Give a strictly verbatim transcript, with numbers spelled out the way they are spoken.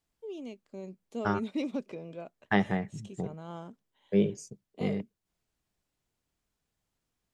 峰くんとあ、みのりまくんがはいはいはい好きはい。かな。いいですえ、ね。